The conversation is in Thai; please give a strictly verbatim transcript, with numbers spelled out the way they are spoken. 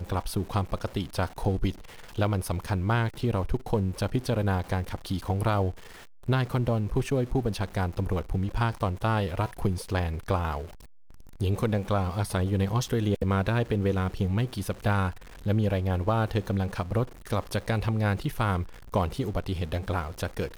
กลับสู่ความปกติจากโควิดแล้วมันสำคัญมากที่เราทุกคนจะพิจารณาการขับขี่ของเรานายคอนดอนผู้ช่วยผู้บัญชาการตำรวจภูมิภาคตอนใต้รัฐควีนสแลนด์กล่าวหญิงคนดังกล่าวอาศัยอยู่ในออสเตรเลียมาได้เป็นเวลาเพียงไม่กี่สัปดาห์และมีรายงานว่าเธอกำลังขับรถกลับจากการทำงานที่ฟาร์มก่อนที่อุบัติเหตุดังกล่าวจะเกิด